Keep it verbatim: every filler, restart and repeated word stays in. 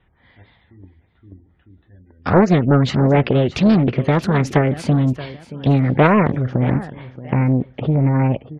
I was at Motional Record eighteen because that's when I started singing in a band with Lynn, and he and I